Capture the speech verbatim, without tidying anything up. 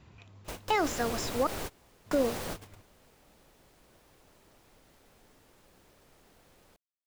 Elsa was what? Good.